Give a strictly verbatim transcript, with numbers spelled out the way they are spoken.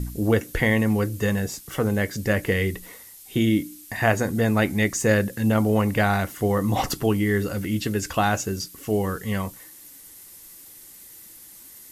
with pairing him with Dennis for the next decade. He hasn't been, like Nick said, a number one guy for multiple years of each of his classes for, you know,